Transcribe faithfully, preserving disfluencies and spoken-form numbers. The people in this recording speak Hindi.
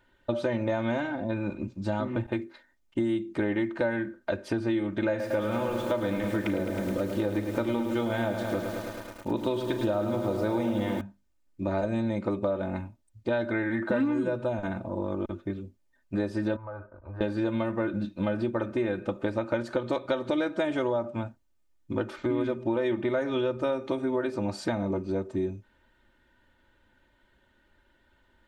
सबसे इंडिया में है जहाँ हम्म। पे कि क्रेडिट कार्ड अच्छे से यूटिलाइज कर रहे हैं और उसका बेनिफिट ले रहे हैं। बाकी अधिकतर लोग जो हैं आजकल वो तो उसके जाल में फंसे हुए ही हैं, बाहर नहीं निकल पा रहे हैं। क्या क्रेडिट कार्ड मिल हम्म। जाता है और फिर जैसे जब मर, जैसे जब मर, मर्जी पड़ती है तब पैसा खर्च कर तो कर तो लेते हैं शुरुआत में, बट फिर वो हम्म। जब पूरा यूटिलाइज हो जाता है तो फिर बड़ी समस्या आने लग जाती है।